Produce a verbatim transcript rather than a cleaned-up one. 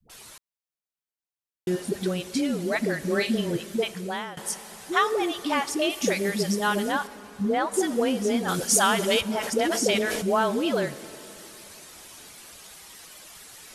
Between two record-breakingly thick lads. How many cascade triggers is not enough? Nelson weighs in on the side of Apex Devastator, while Wheeler